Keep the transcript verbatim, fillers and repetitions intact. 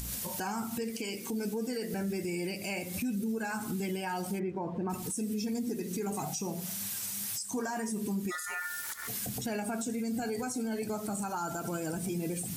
perché, come potete ben vedere, è più dura delle altre ricotte, ma semplicemente perché io la faccio scolare sotto un peso, cioè la faccio diventare quasi una ricotta salata poi alla fine, per